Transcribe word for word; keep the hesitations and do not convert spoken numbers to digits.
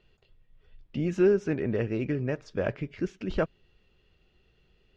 Diese sind in der Regel Netzwerke christlicher